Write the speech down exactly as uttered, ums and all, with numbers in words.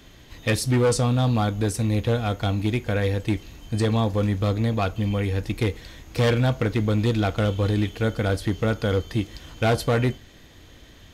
SB વસાવાના માર્ગદર્શન હેઠળ આ કામગીરી કરાઈ હતી, જેમાં વન વિભાગને બાતમી મળી હતી કે ખેરના પ્રતિબંધિત લાકડા ભરેલી ટ્રક રાજપીપળા તરફથી રાજપારડી